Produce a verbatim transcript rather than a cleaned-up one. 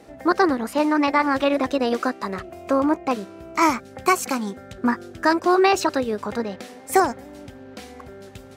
元の路線の値段上げるだけでよかったな、と思ったり。ああ、確かに。ま、観光名所ということで。そう。